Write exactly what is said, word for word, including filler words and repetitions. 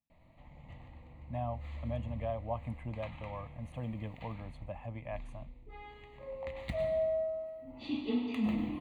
Now, imagine a guy walking through that door and starting to give orders with a heavy accent.